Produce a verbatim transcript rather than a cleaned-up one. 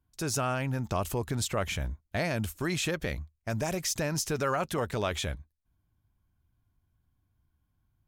design, and thoughtful construction, and free shipping, and that extends to their outdoor collection.